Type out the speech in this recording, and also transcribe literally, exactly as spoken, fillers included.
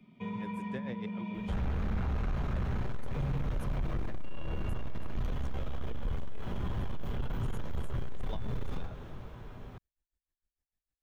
And today I'm going to show